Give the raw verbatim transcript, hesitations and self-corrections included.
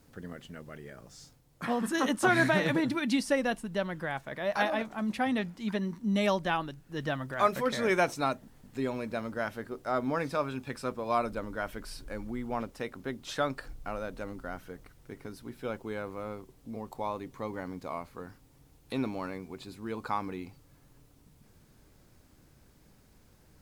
pretty much nobody else. Well, it's, it's sort of, I mean, would you say that's the demographic? I, I, I, I'm trying to even nail down the, the demographic. Unfortunately, here. That's not the only demographic. Uh, morning television picks up a lot of demographics, and we want to take a big chunk out of that demographic because we feel like we have uh, more quality programming to offer in the morning, which is real comedy.